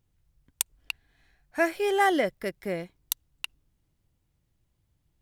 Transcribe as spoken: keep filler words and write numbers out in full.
Xexi la le keke.